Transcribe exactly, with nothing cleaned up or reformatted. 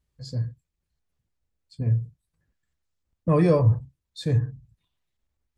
Sì, sì. No, io sì.